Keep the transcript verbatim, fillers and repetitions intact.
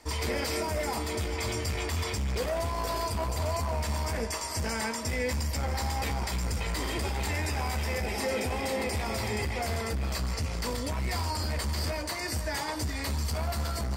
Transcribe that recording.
Standing firm, the warrior, so we're standing firm.